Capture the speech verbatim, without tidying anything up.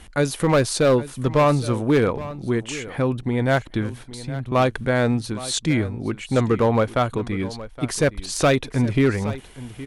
As for myself, the bonds of will, which held me inactive, seemed like bands of steel which numbered all my faculties, except sight and hearing.